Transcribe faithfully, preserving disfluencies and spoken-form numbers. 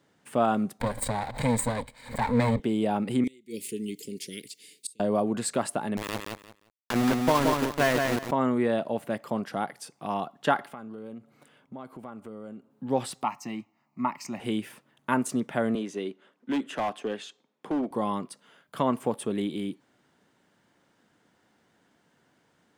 confirmed, but uh, appears like that may be um, he may be offered a new contract. So uh, we'll discuss that in a minute. And the final players in the final year of their contract are Jack Van Ruin, Michael Van Vuren, Ross Batty, Max Laheath, Anthony Peronisi, Luke Charteris, Paul Grant, Khan Fotuali'i,